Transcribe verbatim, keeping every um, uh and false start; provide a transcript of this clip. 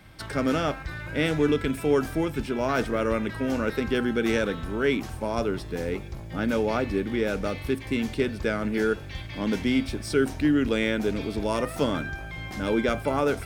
coming up, and we're looking forward. fourth of July is right around the corner. I think everybody had a great Father's Day. I know I did. We had about fifteen kids down here on the beach at Surf Guru Land, and it was a lot of fun. Now we got Father